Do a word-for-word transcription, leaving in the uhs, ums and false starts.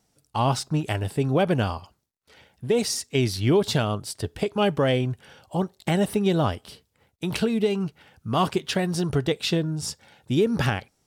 Ask Me Anything webinar. This is your chance to pick my brain on anything you like, including market trends and predictions, the impact